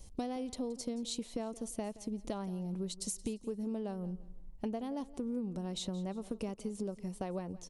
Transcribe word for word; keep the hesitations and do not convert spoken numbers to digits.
My lady told him she felt herself to be dying and wished to speak with him alone, and then I left the room, but I shall never forget his look as I went.